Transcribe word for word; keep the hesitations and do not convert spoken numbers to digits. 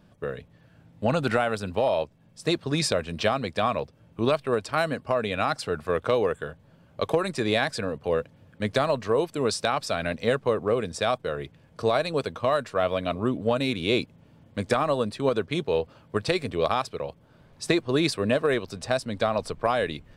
One of the drivers involved, State Police Sergeant John McDonald, who left a retirement party in Oxford for a coworker. According to the accident report, McDonald drove through a stop sign on Airport Road in Southbury, colliding with a car traveling on Route one eighty-eight. McDonald and two other people were taken to a hospital. State police were never able to test McDonald's sobriety,